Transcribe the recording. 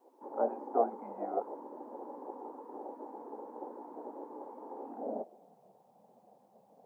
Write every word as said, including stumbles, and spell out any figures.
Uninstall कीजिएगा।